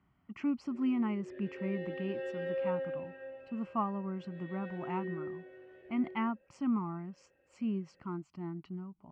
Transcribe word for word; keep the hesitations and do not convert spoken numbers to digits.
The troops of Leonidas betrayed the gates of the capital to the followers of the rebel admiral, and Apsimarus seized Constantinople.